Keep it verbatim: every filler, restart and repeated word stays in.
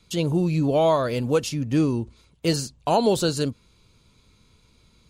who you are and what you do is almost as important